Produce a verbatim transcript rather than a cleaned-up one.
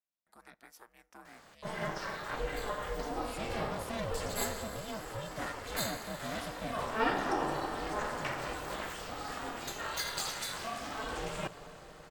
con el pensamiento de